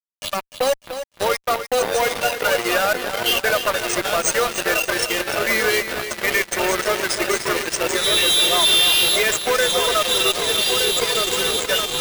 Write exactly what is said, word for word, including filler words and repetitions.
Hoy tampoco hay una claridad de la participación del presidente Uribe en el órgano testigo de protestación del Estado. Y es por eso que la